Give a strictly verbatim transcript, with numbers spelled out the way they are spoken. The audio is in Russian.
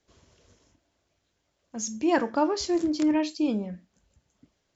сбер у кого сегодня день рождения